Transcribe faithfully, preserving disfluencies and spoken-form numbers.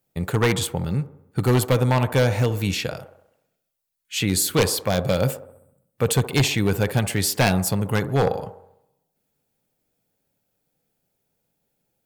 and courageous woman who goes by the moniker Helvetia. She is Swiss by birth, but took issue with her country's stance on the Great War.